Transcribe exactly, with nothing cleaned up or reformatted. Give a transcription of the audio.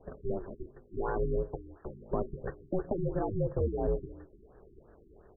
Why? What? What's the